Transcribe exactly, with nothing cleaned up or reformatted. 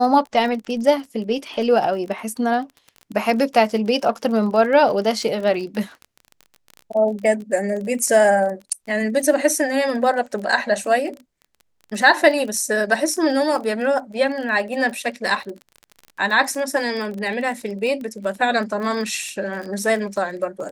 ماما بتعمل بيتزا في البيت حلوة أوي، باحس إن أنا باحب بتاعة البيت أكتر من برّه وده شيء غريب. اه بجد انا البيتزا، يعني البيتزا بحس ان هي من بره بتبقى احلى شويه. مش عارفه ليه، بس بحس ان هما بيعملوا بيعملوا العجينه بشكل احلى، على عكس مثلا لما بنعملها في البيت بتبقى فعلا طعمها مش مش زي المطاعم برضو.